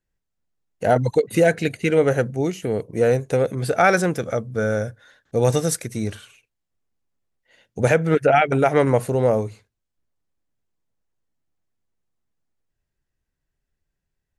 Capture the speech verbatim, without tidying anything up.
يعني بك- في اكل كتير ما بحبوش و- يعني انت مسقعه لازم تبقى ب... ببطاطس كتير. وبحب المسقعه باللحمه المفرومه قوي.